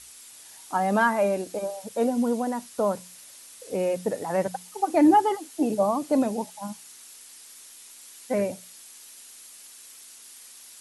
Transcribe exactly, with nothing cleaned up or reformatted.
Además, él, eh, él es muy buen actor, eh, pero la verdad como que no es del estilo que me gusta. Sí.